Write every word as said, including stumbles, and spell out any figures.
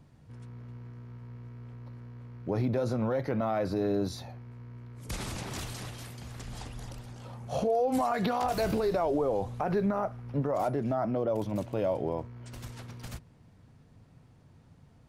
What he doesn't recognize is... Oh my God, that played out well. I did not, bro, I did not know that was gonna play out well.